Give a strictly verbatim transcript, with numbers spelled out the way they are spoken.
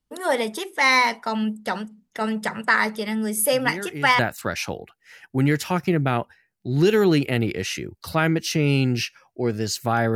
người là chép và, còn trọng còn trọng tài chỉ là người xem lại chép và. Where is that threshold? When you're talking about literally any issue, climate change or this virus